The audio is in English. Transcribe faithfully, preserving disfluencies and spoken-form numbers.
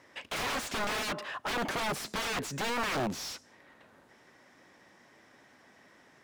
casting out unclean spirits, demons.